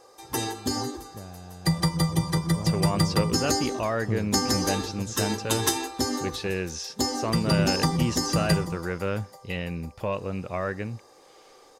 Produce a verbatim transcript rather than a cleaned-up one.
Toronto. It was at the Oregon Convention Center, which is it's on the east side of the river in Portland, Oregon.